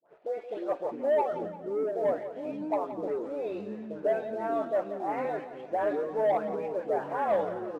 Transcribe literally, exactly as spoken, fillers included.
This is a force or steampunk machine that amounts of energy that is brought into the house